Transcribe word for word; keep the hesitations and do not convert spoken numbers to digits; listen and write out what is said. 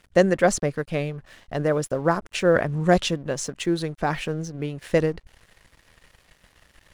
Then the dressmaker came, and there was the rapture and wretchedness of choosing fashions and being fitted.